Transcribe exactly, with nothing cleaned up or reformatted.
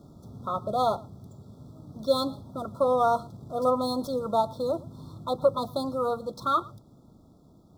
pop it up. Again, I'm going to pull uh, our little man's ear back here. I put my finger over the top,